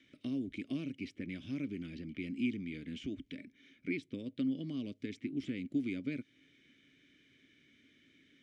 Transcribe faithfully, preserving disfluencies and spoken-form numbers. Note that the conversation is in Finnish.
auki arkisten ja harvinaisempien ilmiöiden suhteen. Risto on ottanut oma-aloitteisesti usein kuvia ver-